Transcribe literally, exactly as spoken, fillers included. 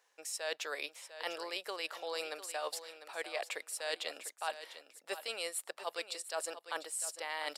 surgery and legally calling themselves podiatric surgeons, but the thing is the public just doesn't understand